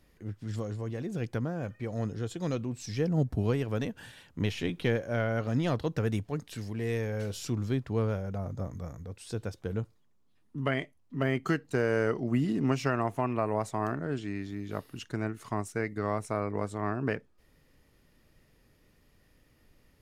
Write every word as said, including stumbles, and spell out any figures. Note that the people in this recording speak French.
je vais, je vais y aller directement. Puis on, je sais qu'on a d'autres sujets, là, on pourra y revenir. Mais je sais que, euh, Ronnie, entre autres, tu avais des points que tu voulais euh, soulever, toi, dans, dans, dans, dans tout cet aspect-là. Ben, ben écoute, euh, oui, moi, je suis un enfant de la loi cent un. Là. J'ai, j'ai, je connais le français grâce à la loi cent un. Ben,